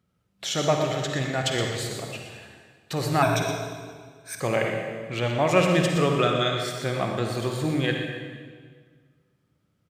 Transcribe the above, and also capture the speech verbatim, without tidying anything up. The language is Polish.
trzeba troszeczkę inaczej opisywać. To znaczy z kolei, że możesz mieć problemy z tym, aby zrozumieć